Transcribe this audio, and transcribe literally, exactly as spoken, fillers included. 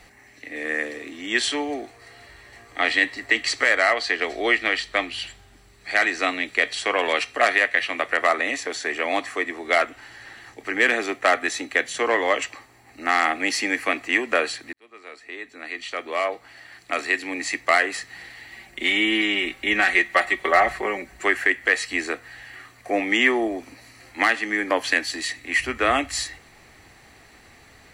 É, e isso a gente tem que esperar, ou seja, hoje nós estamos realizando um inquérito sorológico para ver a questão da prevalência, ou seja, ontem foi divulgado o primeiro resultado desse inquérito sorológico na, no ensino infantil das, de todas as redes, na rede estadual, nas redes municipais e, e na rede particular. Foram, foi feita pesquisa com mil, mais de mil e novecentos estudantes